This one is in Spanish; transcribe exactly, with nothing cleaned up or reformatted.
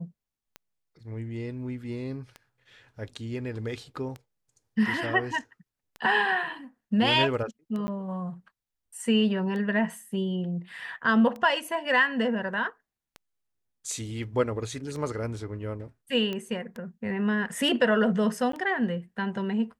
Pues muy bien, muy bien. Aquí en el México, tú sabes, ¡Ah! tú en el Brasil. México. Sí, yo en el Brasil. Ambos países grandes, ¿verdad? Sí, bueno, Brasil es más grande según yo, ¿no? Sí, cierto. Tiene más... Sí, pero los dos son grandes, tanto México